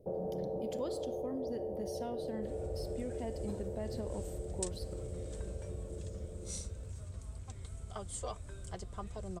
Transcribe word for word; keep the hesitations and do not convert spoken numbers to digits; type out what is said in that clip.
It was to form the, the southern spearhead in the Battle of Kursk. 아 추워. 아직 반팔은